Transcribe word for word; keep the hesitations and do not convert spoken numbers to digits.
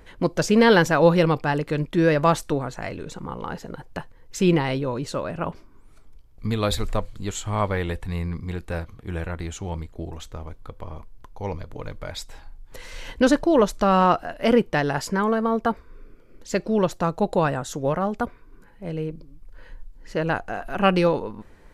Mutta sinällänsä ohjelmapäällikön työ ja vastuuhan säilyy samanlaisena, että siinä ei ole iso ero. Millaiselta, jos haaveilet, niin miltä Yle Radio Suomi kuulostaa vaikkapa kolmen vuoden päästä? No se kuulostaa erittäin läsnä olevalta. Se kuulostaa koko ajan suoralta. Eli siellä radio